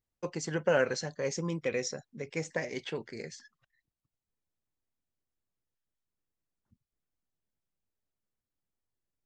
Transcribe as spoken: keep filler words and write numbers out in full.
lo que sirve para la resaca, ese me interesa. ¿De qué está hecho o qué es?